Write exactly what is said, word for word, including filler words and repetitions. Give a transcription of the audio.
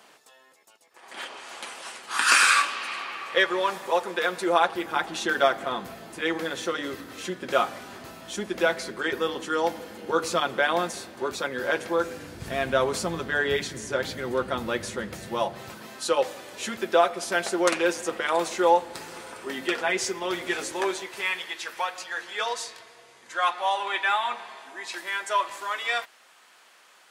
Hey everyone, welcome to M two Hockey and Hockey Share dot com. Today we're going to show you Shoot the Duck. Shoot the Duck's a great little drill, works on balance, works on your edge work, and uh, with some of the variations it's actually going to work on leg strength as well. So Shoot the Duck, essentially what it is, it's a balance drill where you get nice and low, you get as low as you can, you get your butt to your heels, you drop all the way down, you reach your hands out in front of you,